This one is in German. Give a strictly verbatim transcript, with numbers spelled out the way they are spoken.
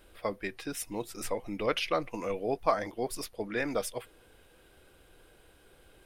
Analphabetismus ist auch in Deutschland und Europa ein großes Problem, das oft